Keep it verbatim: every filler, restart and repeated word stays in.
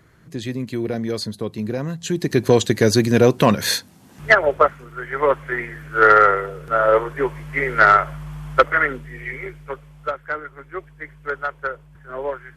Тежи един килограм и осемстотин грама. Чуйте какво ще казва генерал Тонев. Няма опасност за живота и за на родилките и на съвременните жени, защото аз казах родилките, тъй като едната се наложи